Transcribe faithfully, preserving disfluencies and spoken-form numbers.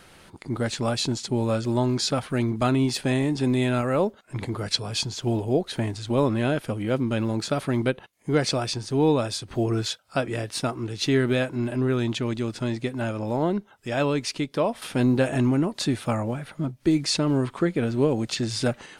Congratulations to all those long-suffering Bunnies fans in the N R L, and congratulations to all the Hawks fans as well in the A F L. You haven't been long-suffering, but congratulations to all those supporters. Hope you had something to cheer about and, and really enjoyed your teams getting over the line. The A-League's kicked off, and uh, and we're not too far away from a big summer of cricket as well, which is uh,